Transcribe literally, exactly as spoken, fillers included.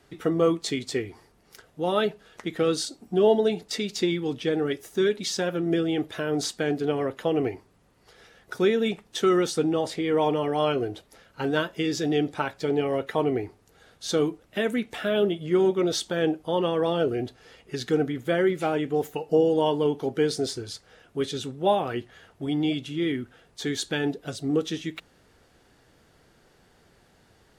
promote T T. Why? Because normally T T will generate thirty-seven million pounds spent in our economy. Clearly tourists are not here on our island, and that is an impact on our economy. So every pound that you're going to spend on our island is going to be very valuable for all our local businesses, which is why we need you to spend as much as you can.